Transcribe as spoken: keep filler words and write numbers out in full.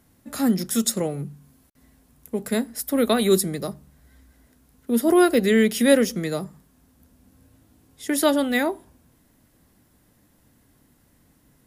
한 육수처럼 이렇게 스토리가 이어집니다. 그리고 서로에게 늘 기회를 줍니다. 실수하셨네요?